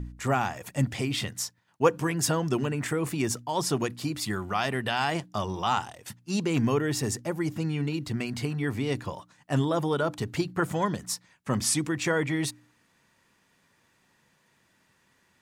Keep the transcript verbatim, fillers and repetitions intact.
drive, and patience. What brings home the winning trophy is also what keeps your ride or die alive. eBay Motors has everything you need to maintain your vehicle and level it up to peak performance, from superchargers